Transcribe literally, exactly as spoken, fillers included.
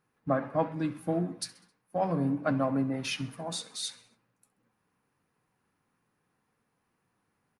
by public vote following a nomination process.